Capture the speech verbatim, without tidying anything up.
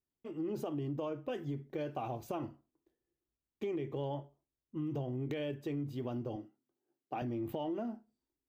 五十年代畢業嘅大學生，經歷過唔同嘅政治運動，大鳴放啦、